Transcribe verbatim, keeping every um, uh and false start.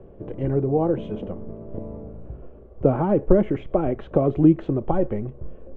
to enter the water system. The high pressure spikes cause leaks in the piping